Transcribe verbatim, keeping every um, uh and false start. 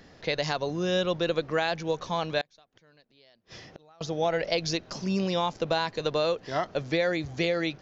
Okay, they have a little bit of a gradual convex upturn at the end. It allows the water to exit cleanly off the back of the boat. Yeah. A very, very